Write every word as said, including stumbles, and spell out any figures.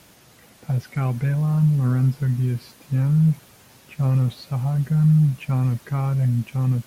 Pascal Bailon, Lorenzo Giustinian, John O'Sahagan, John O'Codd and John